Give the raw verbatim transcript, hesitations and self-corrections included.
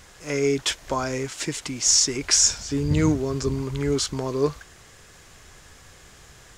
eight by fifty-six, the new one, the newest model.